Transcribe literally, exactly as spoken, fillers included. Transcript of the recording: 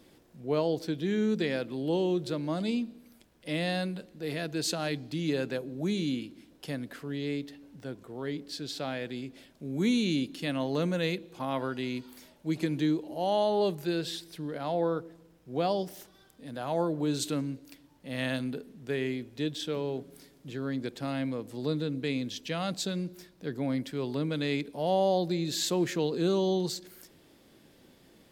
well-to-do, they had loads of money, and they had this idea that we can create the great society. We can eliminate poverty. We can do all of this through our wealth and our wisdom, and they did so during the time of Lyndon Baines Johnson. They're going to eliminate all these social ills.